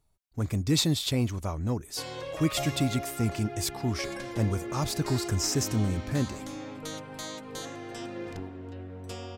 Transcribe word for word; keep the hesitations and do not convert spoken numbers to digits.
When conditions change without notice, quick strategic thinking is crucial. And with obstacles consistently impending,